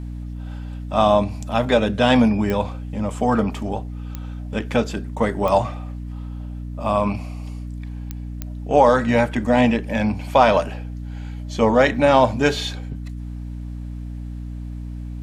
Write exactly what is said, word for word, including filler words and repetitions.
Um, I've got a diamond wheel in a Fordham tool that cuts it quite well. Um, or you have to grind it and file it. So right now this